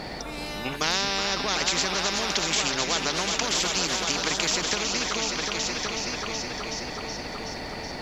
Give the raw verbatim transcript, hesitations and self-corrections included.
Ma guarda, ci sei andata molto vicino, guarda, non posso dirti perché se te lo dico, perché se te lo dico...